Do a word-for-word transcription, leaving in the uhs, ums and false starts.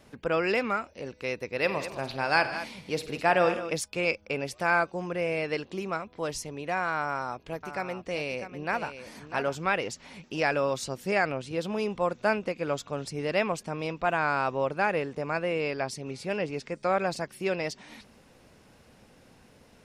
El problema, el que te queremos trasladar y explicar hoy, es que en esta cumbre del clima pues se mira prácticamente nada a los mares y a los océanos, y es muy importante que los consideremos también para abordar el tema de las emisiones, y es que todas las acciones